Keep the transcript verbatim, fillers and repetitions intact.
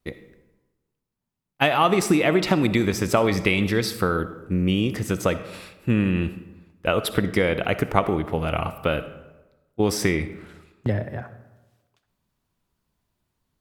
I obviously, every time we do this, it's always dangerous for me because it's like, hmm, that looks pretty good. I could probably pull that off, but we'll see. Yeah, yeah.